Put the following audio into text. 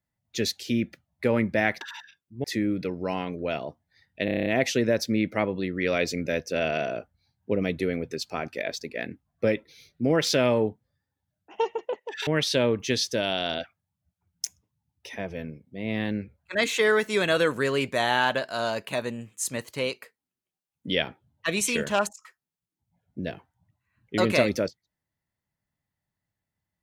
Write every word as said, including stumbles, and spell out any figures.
just keep going back to the wrong well. And actually, that's me probably realizing that, uh, what am I doing with this podcast again? But more so, more so just, uh, Kevin, man. Can I share with you another really bad uh, Kevin Smith take? Yeah. Have you seen sure. Tusk? No. You're okay. going to tell me Tusk?